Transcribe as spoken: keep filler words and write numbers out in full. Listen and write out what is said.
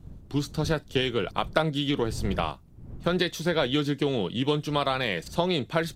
부스터샷 계획을 앞당기기로 했습니다. 현재 추세가 이어질 경우 이번 주말 안에 성인 팔십